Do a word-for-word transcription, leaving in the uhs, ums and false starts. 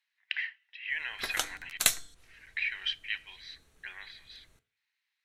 Do you know someone here who cures people's illnesses?